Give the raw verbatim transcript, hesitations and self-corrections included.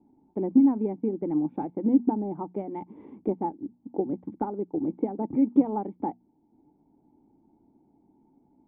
että minä vien silti ne mun shaiset. Nyt mä menen hakemaan ne kesäkumit, talvikumit sieltä kellarista.